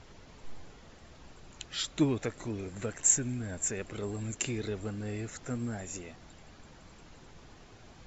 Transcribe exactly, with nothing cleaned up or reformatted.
Что такое вакцинация, пролонгированная эвтаназия?